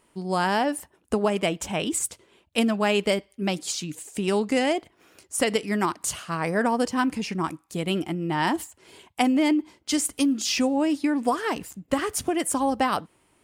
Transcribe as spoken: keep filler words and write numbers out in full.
love the way they taste in the way that makes you feel good so that you're not tired all the time because you're not getting enough. And then just enjoy your life. That's what it's all about.